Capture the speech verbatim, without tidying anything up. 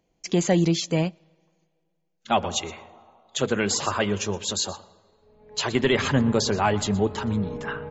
예수께서 이르시되 아버지, 저들을 사하여 주옵소서. 자기들이 하는 것을 알지 못함이니이다.